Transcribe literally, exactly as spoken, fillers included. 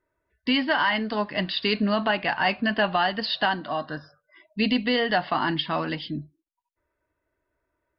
Dieser Eindruck entsteht nur bei geeigneter Wahl des Standortes, wie die Bilder veranschaulichen.